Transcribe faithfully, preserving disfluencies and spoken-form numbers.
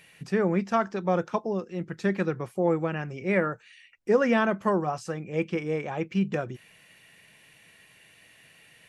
Too. We talked about a couple in particular before we went on the air. Illiana Pro Wrestling, aka I P W.